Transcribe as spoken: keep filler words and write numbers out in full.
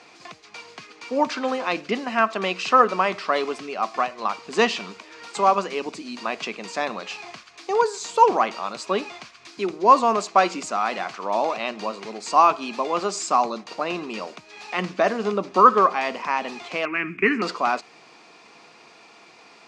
Fortunately, I didn't have to make sure that my tray was in the upright and locked position, so I was able to eat my chicken sandwich. It was so right, honestly. It was on the spicy side, after all, and was a little soggy, but was a solid plain meal, and better than the burger I had had in K L M business class.